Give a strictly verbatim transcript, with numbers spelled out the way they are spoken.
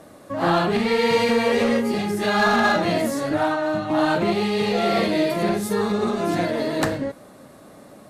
አቤት እግዚአብሔር ሥራ አቤት እርሱ